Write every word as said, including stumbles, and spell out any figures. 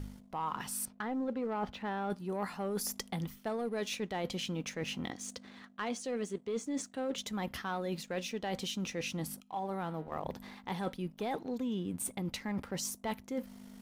boss. I'm Libby Rothschild, your host and fellow registered dietitian nutritionist. I serve as a business coach to my colleagues, registered dietitian nutritionists all around the world. I help you get leads and turn prospective